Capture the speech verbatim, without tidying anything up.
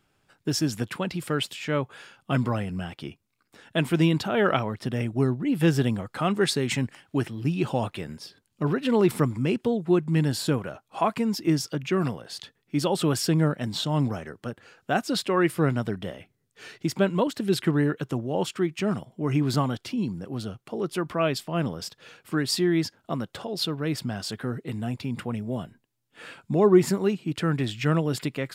This is the twenty-first show. I'm Brian Mackey. And for the entire hour today, we're revisiting our conversation with Lee Hawkins. Originally from Maplewood, Minnesota, Hawkins is a journalist. He's also a singer and songwriter, but that's a story for another day. He spent most of his career at the Wall Street Journal, where he was on a team that was a Pulitzer Prize finalist for a series on the Tulsa Race Massacre in nineteen twenty-one. More recently, he turned his journalistic expertise